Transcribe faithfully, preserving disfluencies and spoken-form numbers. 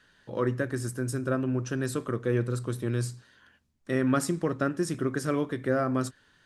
Ahorita que se estén centrando mucho en eso, creo que hay otras cuestiones eh, más importantes y creo que es algo que queda más